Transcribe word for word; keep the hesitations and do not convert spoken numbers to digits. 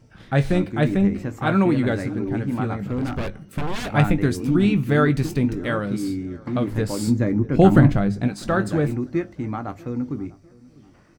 I think, I think, I don't know what you guys have been kind of feeling about this, but for me, I think there's three very distinct eras of this whole franchise, and it starts with